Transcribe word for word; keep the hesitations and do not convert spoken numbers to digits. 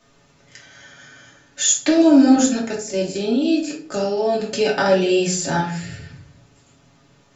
что можно подсоединить к колонке алиса